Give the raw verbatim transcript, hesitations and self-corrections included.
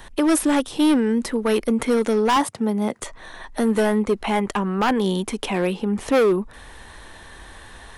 It was like him to wait until the last minute and then depend on money to carry him through.